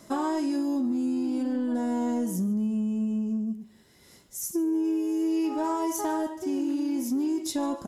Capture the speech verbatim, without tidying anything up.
היו milezni. Snívaj sa ty z ničok